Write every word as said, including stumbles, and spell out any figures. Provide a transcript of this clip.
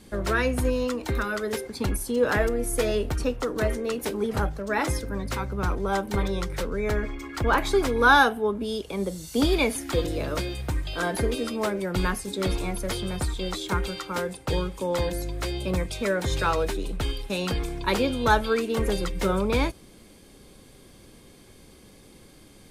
Rising, however this pertains to you, I always say take what resonates and leave out the rest. We're going to talk about love, money, and career. Well, actually, love will be in the Venus video. Uh, so this is more of your messages, ancestor messages, chakra cards, oracles, and your tarot astrology, okay? I did love readings as a bonus.